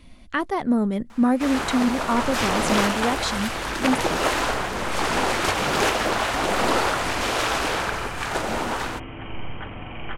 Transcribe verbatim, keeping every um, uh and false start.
At that moment, Marguerite turned her opera glass in our direction and